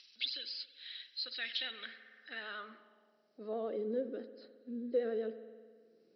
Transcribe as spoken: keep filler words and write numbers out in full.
Precis. Så att verkligen eh, vara i nuet. Mm. Det har hjälpt